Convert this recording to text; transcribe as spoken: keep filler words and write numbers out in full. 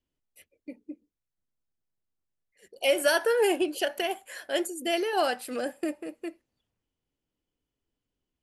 Exatamente, até antes dele é ótima.